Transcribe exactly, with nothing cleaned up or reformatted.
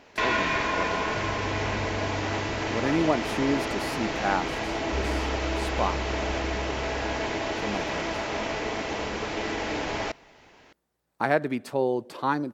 Would anyone choose to see past this spot for my kids? I had to be told time and